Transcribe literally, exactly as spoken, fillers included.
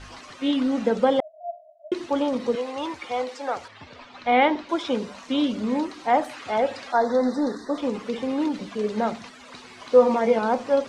P U double L, pulling. Pulling means khenchna. And pushing, P U S H I N G, pushing. Pushing means धकेलना. तो हमारे हाथ